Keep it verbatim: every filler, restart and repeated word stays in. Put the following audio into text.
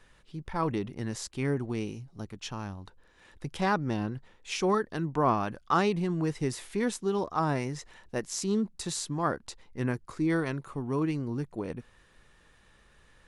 He pouted in a scared way like a child. The cabman, short and broad, eyed him with his fierce little eyes that seemed to smart in a clear and corroding liquid.